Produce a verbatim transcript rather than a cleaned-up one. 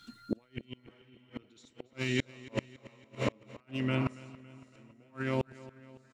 lighting, the display of uh, the monuments and memorials,